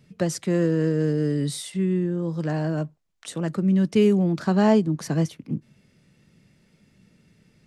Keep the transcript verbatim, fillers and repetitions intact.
parce que sur la, sur la communauté où on travaille, donc ça reste une